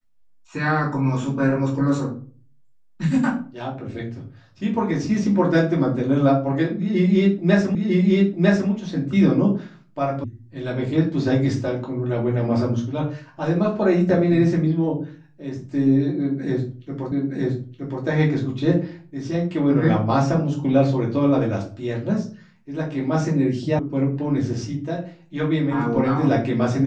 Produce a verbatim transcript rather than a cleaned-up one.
sea como súper musculoso. Ya, perfecto. Sí, porque sí es importante mantenerla, porque y, y me hace, y, y me hace mucho sentido, ¿no? Para pues, en la vejez, pues hay que estar con una buena masa muscular. Además, por ahí también en ese mismo este, eh, eh, reporte- eh, reportaje que escuché, decían que, bueno, la Ok. masa muscular, sobre todo la de las piernas, es la que más energía el cuerpo necesita y obviamente, Ah, por ende, es la wow. que más